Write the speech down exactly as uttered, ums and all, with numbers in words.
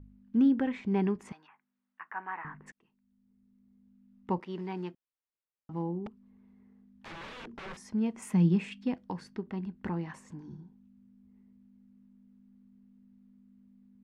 nýbrž nenuceně a kamarádsky. Pokývne někoho, úsměv se ještě o stupeň projasní.